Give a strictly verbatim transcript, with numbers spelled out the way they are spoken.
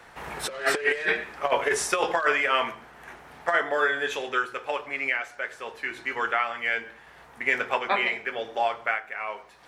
Sorry, say again? Oh, it's still part of the, um, probably more initial, there's the public meeting aspect still too, so people are dialing in, begin the public okay. meeting, then we'll log back out.